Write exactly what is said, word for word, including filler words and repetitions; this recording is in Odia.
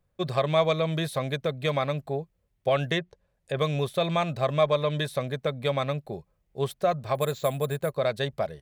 ହିନ୍ଦୁ ଧର୍ମାବଲମ୍ବୀ ସଙ୍ଗୀତଜ୍ଞମାନଙ୍କୁ ପଣ୍ଡିତ୍ ଏବଂ ମୁସଲମାନ ଧର୍ମାବଲମ୍ବୀ ସଙ୍ଗୀତଜ୍ଞମାନଙ୍କୁ ଉସ୍ତାଦ୍ ଭାବରେ ସମ୍ବୋଧିତ କରାଯାଇପାରେ ।